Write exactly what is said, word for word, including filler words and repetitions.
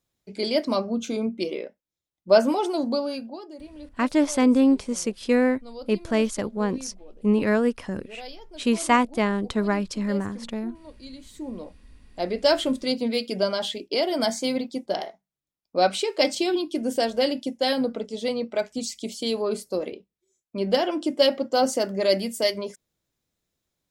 лет могучую империю. After ascending to secure a place at once in the early coach, she sat down to write to her master. Обитавшим в третьем веке до нашей эры на севере Китая. Вообще, кочевники досаждали Китаю на протяжении практически всей его истории. Недаром Китай пытался отгородиться от них